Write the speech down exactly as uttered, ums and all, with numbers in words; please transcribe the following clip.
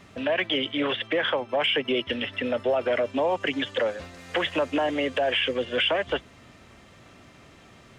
энергии и успехов в вашей деятельности на благо родного Приднестровья. Пусть над нами и дальше возвышается